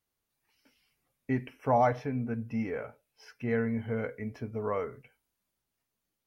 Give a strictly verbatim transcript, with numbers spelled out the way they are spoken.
It frightened the deer, scaring her into the road.